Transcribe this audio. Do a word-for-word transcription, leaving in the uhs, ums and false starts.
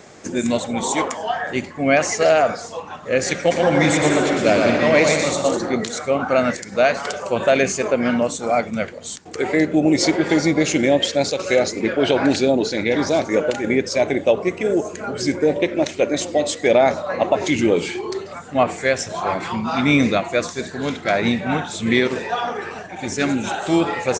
do nosso município e com essa, esse compromisso com a atividade. Então é isso que nós estamos aqui buscando para a atividade, fortalecer também o nosso agronegócio. Prefeito, o município fez investimentos nessa festa, depois de alguns anos sem realizar, a pandemia, etcétera e tal. O que, que o visitante, o que, que o natividadense pode esperar a partir de hoje? Uma festa linda, uma festa feita com muito carinho, com muito esmero. Fizemos tudo para